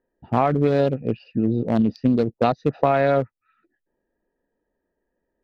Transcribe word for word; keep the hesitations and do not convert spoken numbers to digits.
Hardware, it's uses only single classifier.